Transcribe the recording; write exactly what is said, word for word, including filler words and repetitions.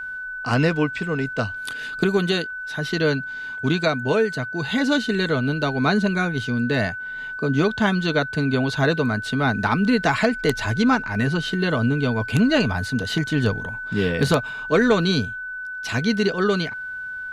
안 해볼 필요는 있다. 그리고 이제 사실은 우리가 뭘 자꾸 해서 신뢰를 얻는다고만 생각하기 쉬운데 그 뉴욕타임즈 같은 경우 사례도 많지만 남들이 다 할 때 자기만 안 해서 신뢰를 얻는 경우가 굉장히 많습니다. 실질적으로. 예. 그래서 언론이 자기들이 언론이